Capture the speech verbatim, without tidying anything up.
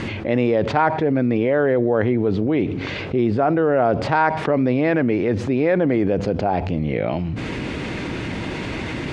and he attacked him in the area where he was weak. He's under attack from the enemy. It's the enemy that's attacking you.